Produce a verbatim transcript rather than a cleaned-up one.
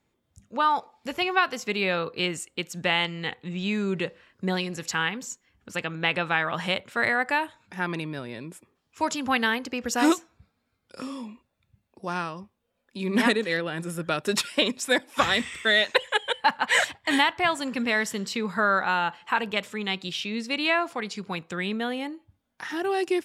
Well, the thing about this video is it's been viewed millions of times. It was like a mega viral hit for Erica. How many millions? fourteen point nine to be precise. Oh, wow. United yep. Airlines is about to change their fine print. And that pales in comparison to her uh, How to Get Free Nike Shoes video, forty-two point three million. How do I get